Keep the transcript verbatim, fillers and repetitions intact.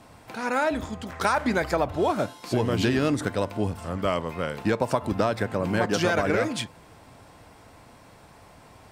Caralho, tu cabe naquela porra? Pô, andei anos com aquela porra. Andava, velho. Ia pra faculdade com aquela merda, ia trabalhar. Mas tu já era grande?